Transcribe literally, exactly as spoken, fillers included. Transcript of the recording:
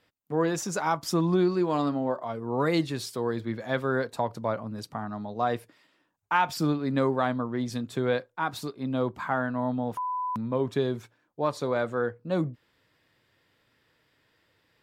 Rory, this is absolutely one of the more outrageous stories we've ever talked about on This Paranormal Life. Absolutely no rhyme or reason to it. Absolutely no paranormal motive whatsoever. No